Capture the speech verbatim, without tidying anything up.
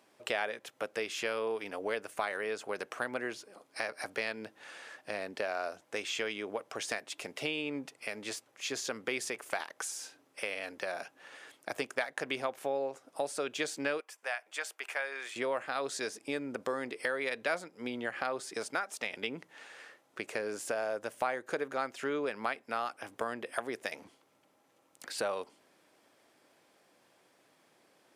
look at it, but they show, you know, where the fire is, where the perimeters have been, and uh, they show you what percent contained, and just just some basic facts. And uh, I think that could be helpful. Also, just note that just because your house is in the burned area doesn't mean your house is not standing, because uh, the fire could have gone through and might not have burned everything. So